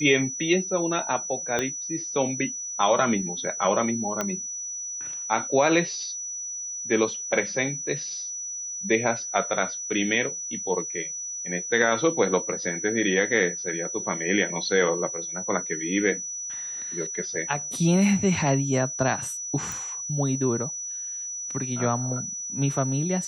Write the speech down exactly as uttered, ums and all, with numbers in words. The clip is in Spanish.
si empieza una apocalipsis zombie ahora mismo, o sea, ahora mismo, ahora mismo, ¿a cuáles de los presentes dejas atrás primero y por qué? En este caso, pues los presentes diría que sería tu familia, no sé, o las personas con las que vives, yo qué sé. ¿A quiénes dejaría atrás? Uf, muy duro, porque yo amo Ajá. mi familia.